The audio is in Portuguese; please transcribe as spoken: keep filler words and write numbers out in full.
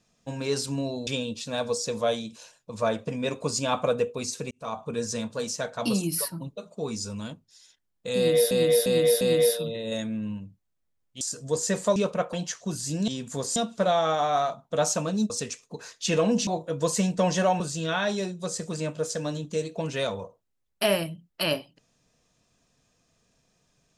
o mesmo gente, né? Você vai, vai primeiro cozinhar para depois fritar, por exemplo, aí você acaba sugando Isso, muita coisa, né? isso, isso, isso, isso. É, você falou para a cozinha e você para para a semana inteira. Você tipo, tira um dia, você então geralmente cozinhar e aí você cozinha para a semana inteira e congela. É, é.